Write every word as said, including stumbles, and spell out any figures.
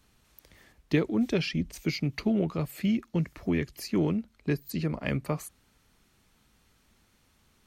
Der Unterschied zwischen Tomographie und Projektion lässt sich am einfachsten